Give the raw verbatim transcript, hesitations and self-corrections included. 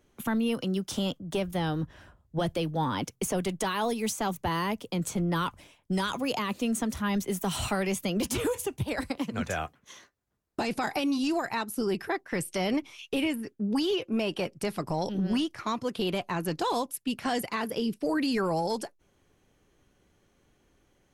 from you and you can't give them what they want. So to dial yourself back and to not not reacting sometimes is the hardest thing to do as a parent. No doubt. By far. And you are absolutely correct, Kristen. It is, we make it difficult. Mm-hmm. We complicate it as adults because as a forty-year-old,